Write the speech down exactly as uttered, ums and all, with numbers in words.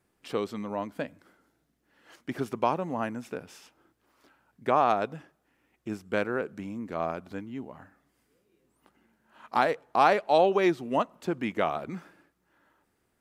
chosen the wrong thing. Because the bottom line is this: God is better at being God than you are. I, I always want to be God,